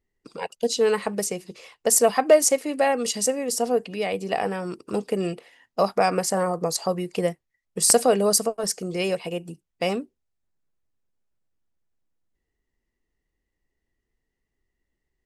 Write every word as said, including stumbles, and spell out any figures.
ما أعتقدش إن أنا حابة أسافر، بس لو حابة أسافر بقى مش هاسافر سفر كبير عادي، لأ أنا ممكن أروح بقى مثلًا أقعد مع صحابي وكده، مش سفر اللي هو سفر إسكندرية والحاجات دي، فاهم؟